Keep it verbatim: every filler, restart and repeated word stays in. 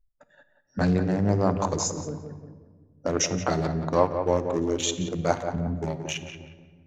مگه نیومدن خواسته بدین؟ براشون قلمگاه بار گذاشتیم تا بختمون وا بشه.